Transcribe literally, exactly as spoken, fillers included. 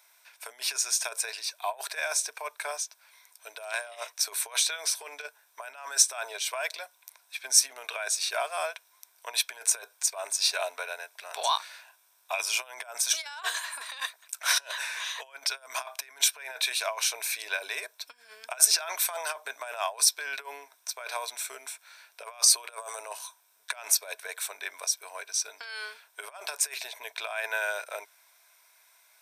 Für mich ist es tatsächlich auch der erste Podcast. Von daher zur Vorstellungsrunde. Mein Name ist Daniel Schweigle. Ich bin siebenunddreißig Jahre alt und ich bin jetzt seit zwanzig Jahren bei der NetPlans. Boah. Also schon ein ganzes Stück. Ja. Und ähm, habe dementsprechend natürlich auch schon viel erlebt. Mhm. Als ich angefangen habe mit meiner Ausbildung zweitausendfünf, da war es so, da waren wir noch ganz weit weg von dem, was wir heute sind. Mhm. Wir waren tatsächlich eine kleine,